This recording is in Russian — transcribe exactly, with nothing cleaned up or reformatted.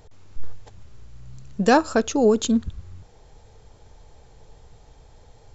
да хочу очень